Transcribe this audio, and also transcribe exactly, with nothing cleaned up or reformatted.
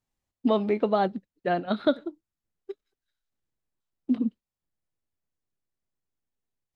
Mummy को बाद में जाना।